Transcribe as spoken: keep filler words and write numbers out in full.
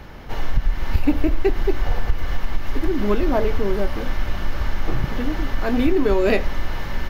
इतने भोले भाले क्यों हो जाते हैं, नींद में हो गए।